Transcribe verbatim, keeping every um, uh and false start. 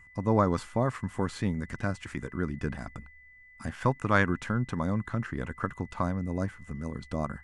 Although I was far from foreseeing the catastrophe that really did happen, I felt that I had returned to my own country at a critical time in the life of the miller's daughter.